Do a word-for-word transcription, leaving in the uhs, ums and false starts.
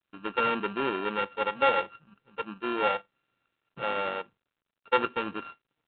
is designed to do, and that's what it does. It doesn't do uh, uh, everything just